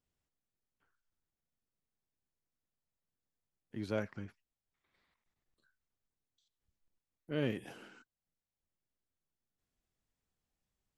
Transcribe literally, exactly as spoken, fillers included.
Exactly. Right.